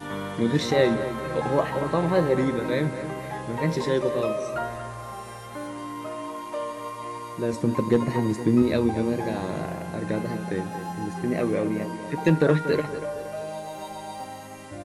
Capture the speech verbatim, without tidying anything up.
من غير شاي. هو هو طعمه حاجة غريبة فاهم، ما كانش شاي ده خالص. لا يا اسطى انت بجد حمستني قوي ان انا ارجع ارجع دهب تاني، حمستني قوي قوي يعني. انت انت رحت رحت